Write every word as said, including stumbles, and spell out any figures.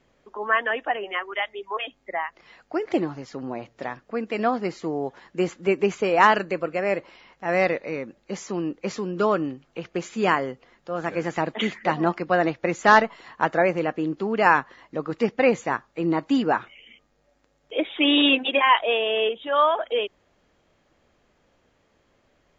Tucumán hoy para inaugurar mi muestra. Cuéntenos de su muestra, cuéntenos de su de, de, de ese arte, porque a ver, a ver, eh, es un es un don especial. Todas aquellas artistas, ¿no?, que puedan expresar a través de la pintura lo que usted expresa en nativa. Sí, mira, eh, yo eh,